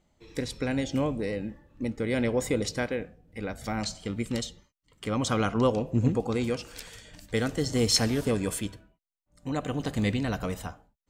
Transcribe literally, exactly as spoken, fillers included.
tres planes, ¿no?, de mentoría de negocio, el Start, el Advanced y el Business, que vamos a hablar luego uh-huh. un poco de ellos. Pero antes de salir de AudioFit, una pregunta que me viene a la cabeza.